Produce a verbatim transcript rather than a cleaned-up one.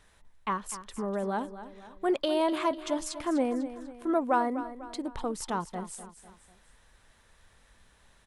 asked Marilla, when Anne had just come in from a run to the post office.